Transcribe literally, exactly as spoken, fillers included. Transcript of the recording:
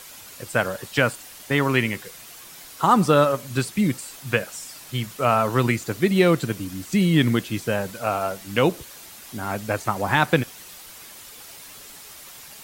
et cetera. It's just they were leading a coup. Hamza disputes this. He uh, released a video to the B B C in which he said, uh, nope, nah, that's not what happened.